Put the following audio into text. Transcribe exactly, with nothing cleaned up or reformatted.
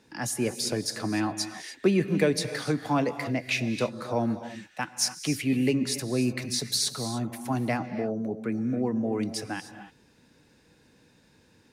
as the episodes come out. But you can go to copilot connection dot com. That's give you links to where you can subscribe, find out more, and we'll bring more and more into that